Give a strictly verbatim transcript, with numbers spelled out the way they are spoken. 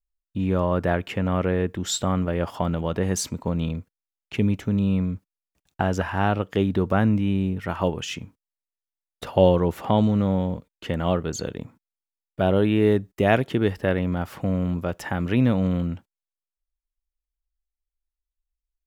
یا در کنار دوستان و یا خانواده حس میکنیم که میتونیم از هر قید و بندی رها باشیم. تعارف هامونو کنار بذاریم. برای درک بهتر این مفهوم و تمرین اون